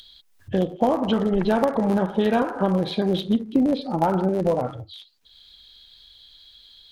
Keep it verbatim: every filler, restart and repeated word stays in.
El foc joguinejava com una fera amb les seves víctimes abans de devorar-les.